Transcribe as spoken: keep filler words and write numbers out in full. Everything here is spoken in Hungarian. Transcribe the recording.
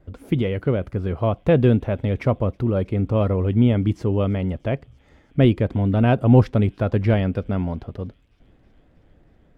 Figyelj, a következő. Ha te dönthetnél csapattulajként arról, hogy milyen bicóval menjetek, melyiket mondanád? A mostanit, tehát a Giantet nem mondhatod.